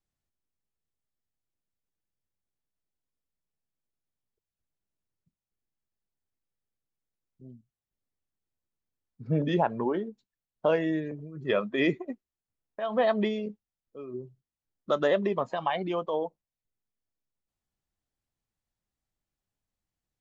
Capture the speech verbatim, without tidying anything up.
Ừ. Đi hẳn núi hơi nguy hiểm tí. Thế không biết em đi, ừ, đợt đấy em đi bằng xe máy hay đi ô tô?